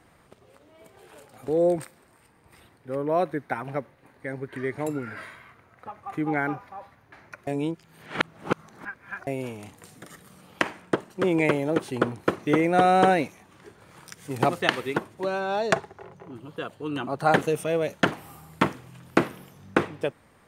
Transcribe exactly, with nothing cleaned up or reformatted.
โอ้เดี๋ยวรอติดตามครับแกงผักกีเหล็กเข้ามือทีมงานอย่างนี้นี่ไงน้องชิงจริงน้อยนี่ครับแซ่บกว่าจริงว้ายแซ่บพวกยำเอาทานใส่ไฟไว้จะ